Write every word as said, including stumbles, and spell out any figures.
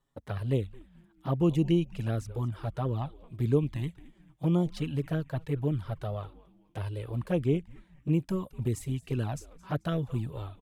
ᱛᱟᱦᱞᱮ ᱟᱵᱚ ᱡᱩᱫᱤ ᱠᱮᱞᱟᱥ ᱵᱚᱱ ᱦᱟᱛᱟᱣᱟ ᱵᱤᱞᱚᱢ ᱛᱮ, ᱚᱱᱟ ᱪᱮᱫ ᱞᱮᱠᱟ ᱠᱟᱛᱮ ᱵᱚᱱ ᱦᱟᱛᱟᱣᱟ? ᱛᱟᱦᱞᱮ ᱚᱱᱠᱟᱜᱮ ᱱᱤᱛᱚᱜ ᱵᱮᱥᱤ ᱠᱮᱞᱟᱥ ᱦᱟᱛᱟᱣ ᱦᱩᱭᱩᱜᱼᱟ᱾